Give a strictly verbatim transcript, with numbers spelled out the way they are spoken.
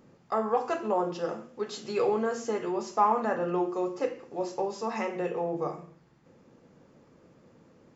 A rocket launcher, which the owner said was found at a local tip, was also handed over.